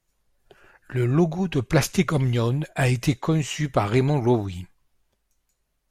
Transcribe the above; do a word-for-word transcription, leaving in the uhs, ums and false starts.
Le logo de Plastic Omnium a été conçu par Raymond Loewy.